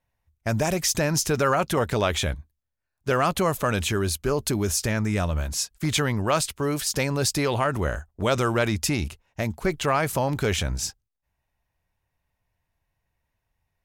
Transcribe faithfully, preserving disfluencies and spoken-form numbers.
And that extends to their outdoor collection. Their outdoor furniture is built to withstand the elements, featuring rust-proof stainless steel hardware, weather-ready teak, and quick-dry foam cushions.